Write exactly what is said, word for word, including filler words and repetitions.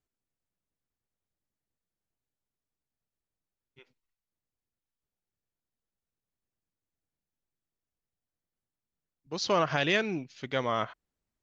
بص، هو انا حاليا في جامعه،